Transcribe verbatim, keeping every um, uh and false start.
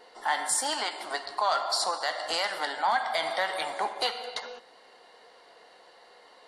and seal it with cork so that air will not enter into it.